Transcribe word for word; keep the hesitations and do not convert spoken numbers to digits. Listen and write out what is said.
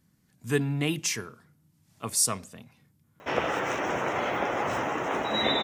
the nature of something.